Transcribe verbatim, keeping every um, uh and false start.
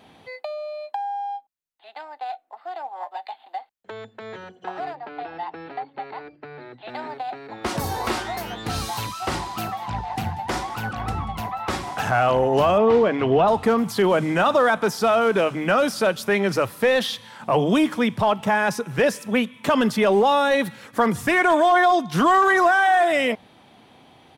自動でお風呂を沸かします。お風呂の線は来ましたか？自動でお風呂をお風呂の線は来ましたか？ Hello and welcome to another episode of No Such Thing as a Fish, a weekly podcast, this week coming to you live from Theatre Royal Drury Lane.